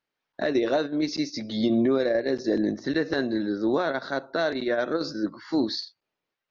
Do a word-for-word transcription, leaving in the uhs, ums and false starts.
Ad iɣab mmi-s seg yinurar azal n tlata n ledwaṛ axaṭer yerreẓ deg ufus.